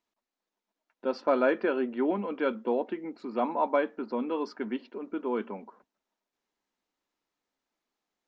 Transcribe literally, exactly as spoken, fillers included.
Das verleiht der Region und der dortigen Zusammenarbeit besonderes Gewicht und Bedeutung.